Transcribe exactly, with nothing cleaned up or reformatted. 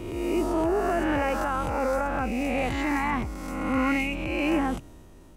मलाइका अरोड़ा का भी रिएक्शन है। उन्होंने